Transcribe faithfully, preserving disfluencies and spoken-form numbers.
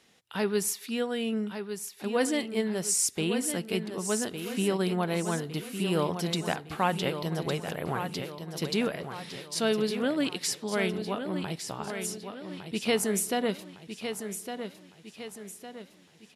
I was feeling, I was, feeling, I wasn't in the was, space, like I, I wasn't space, feeling like what I wanted to feel to do that project in the way that I wanted to, to do it. So I was really exploring what were my thoughts, because instead of, because instead of, because instead of,